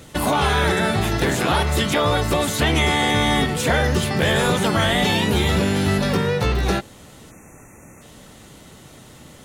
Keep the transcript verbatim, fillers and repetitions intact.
Choir, there's lots of joyful singing, church bells are ringing.